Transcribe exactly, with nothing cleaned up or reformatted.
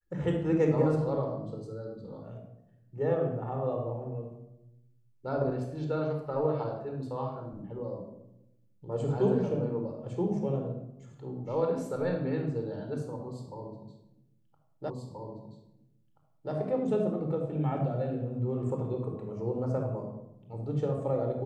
الحتة دي كانت لا جامدة. مسخرة في المسلسلات بصراحة. آه، جامد محمد عبد الرحمن برضه. لا برستيج ده أنا شفت أول حلقتين بصراحة كان حلو أوي. ما عايز شفتوش أنا. أكمله بقى. اشوف وانا ده ما ده هو شفتوش. لسه باين بينزل يعني لسه ما خلصش خالص أصلا. لا خلص خالص أصلا. لا، في كام مسلسل برضه كام فيلم عدوا عليا اليومين دول الفترة دول كنت مشغول مثلا، ما ما فضيتش انا اتفرج عليه